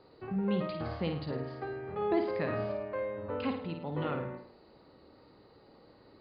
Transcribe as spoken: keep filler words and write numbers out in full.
Meaty centers. Biscuits. Cat people know.